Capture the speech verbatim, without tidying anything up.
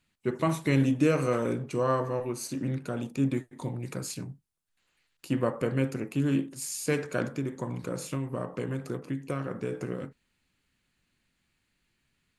Je pense qu'un leader euh, doit avoir aussi une qualité de communication qui va permettre, que cette qualité de communication va permettre plus tard d'être